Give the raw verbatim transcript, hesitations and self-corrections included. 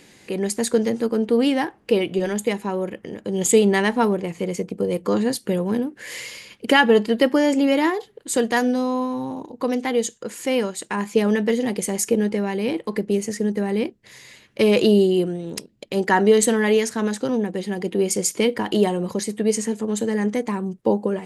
que no estás contento con tu vida, que yo no estoy a favor, no, no soy nada a favor de hacer ese tipo de cosas, pero bueno. Claro, pero tú te puedes liberar soltando comentarios feos hacia una persona que sabes que no te va a leer o que piensas que no te va a leer. eh, y mm, en cambio eso no lo harías jamás con una persona que tuvieses cerca y a lo mejor si tuvieses al famoso delante tampoco lo